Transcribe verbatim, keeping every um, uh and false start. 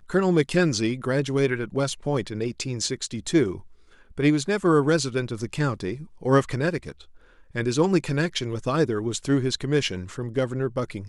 Colonel Mackenzie graduated at West Point in eighteen sixty-two, but he was never a resident of the county or of Connecticut, and his only connection with either was through his commission from Governor Buckingham.